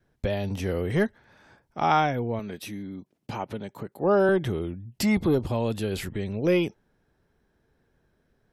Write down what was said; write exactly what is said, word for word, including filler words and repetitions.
Banjo here. I wanted to pop in a quick word to deeply apologize for being late.